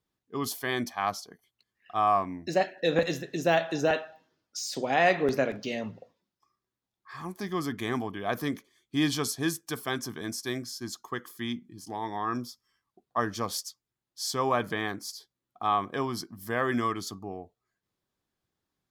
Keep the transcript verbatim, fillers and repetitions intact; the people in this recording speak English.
It was fantastic. Um, is that is is that is that swag or is that a gamble? I don't think it was a gamble, dude. I think he is just his defensive instincts, his quick feet, his long arms are just so advanced. Um, it was very noticeable.